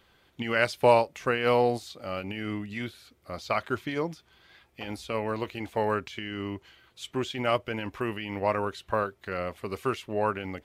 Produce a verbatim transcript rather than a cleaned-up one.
new asphalt trails, uh, new youth uh, soccer fields. And so we're looking forward to sprucing up and improving Waterworks Park uh, for the first ward in the